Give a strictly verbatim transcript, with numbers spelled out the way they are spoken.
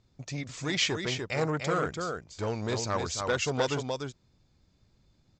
Free shipping and returns. Don't miss our special Mother's